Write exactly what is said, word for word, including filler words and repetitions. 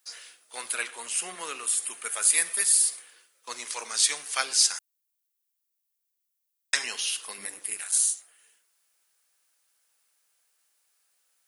contra el consumo de los estupefacientes con información falsa, años con mentiras.